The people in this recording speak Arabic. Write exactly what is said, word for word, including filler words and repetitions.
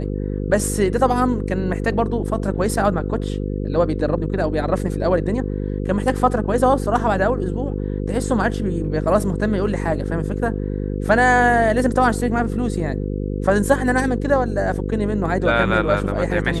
بس ده طبعا كان محتاج برضو فتره كويسه اقعد مع الكوتش اللي هو بيدربني وكده او بيعرفني في الاول الدنيا. كان محتاج فتره كويسه. هو الصراحه بعد اول اسبوع تحسه ما عادش بي... بي- خلاص مهتم يقول لي حاجه، فاهم الفكره؟ فانا لازم طبعا اشترك معاه بفلوس يعني. فتنصحني ان انا اعمل كده ولا افكني منه عادي لا لا واكمل لا واشوف لا، ما اي حاجه تعملش